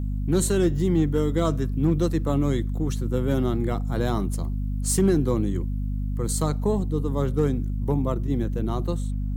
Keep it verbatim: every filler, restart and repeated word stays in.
Nëse regjimi i Beogradit nuk do t'i pranoj kushtet e vëna nga Aleanca, si mendoni ju? Për sa kohë do të vazhdojnë bombardimet e NATO-s?